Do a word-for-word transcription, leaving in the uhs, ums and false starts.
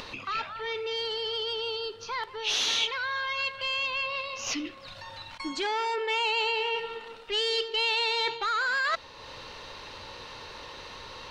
सुनो जो मैं पी के